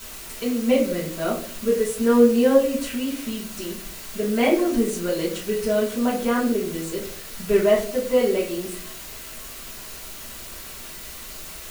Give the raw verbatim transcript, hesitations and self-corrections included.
In midwinter, with the snow nearly three feet deep, the men of his village returned from a gambling visit, bereft of their leggings